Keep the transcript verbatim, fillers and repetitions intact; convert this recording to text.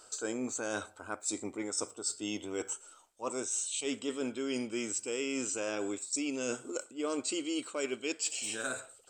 things. Uh, perhaps you can bring us up to speed with what is Shay Given doing these days. Uh, we've seen uh, you on T V quite a bit. Yeah.